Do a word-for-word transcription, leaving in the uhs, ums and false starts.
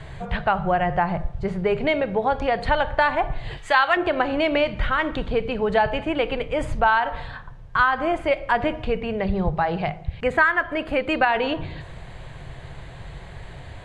ढका हुआ रहता है, जिसे देखने में बहुत ही अच्छा लगता है। सावन के महीने में धान की खेती हो जाती थी, लेकिन इस बार आधे से अधिक खेती नहीं हो पाई है। किसान अपनी खेती बाड़ी